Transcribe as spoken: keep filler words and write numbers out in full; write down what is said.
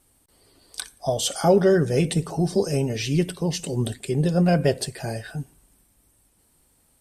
Als ouder weet ik hoeveel energie het kost om de kinderen naar bed te krijgen.